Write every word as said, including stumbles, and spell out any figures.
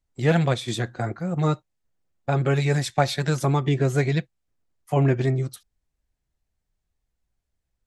Yarın başlayacak kanka ama ben böyle yarış başladığı zaman bir gaza gelip Formula birin YouTube